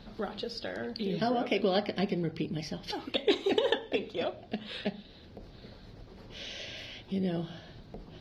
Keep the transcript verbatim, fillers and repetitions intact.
Rochester. Yeah. Oh, okay. Well, I can, I can repeat myself. Okay. Thank you. You know,